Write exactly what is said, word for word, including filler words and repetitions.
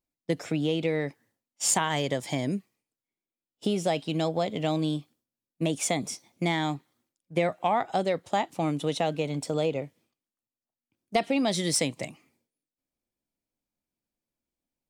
the creator side of him, he's like, you know what? It only makes sense. Now, there are other platforms, which I'll get into later, that pretty much do the same thing.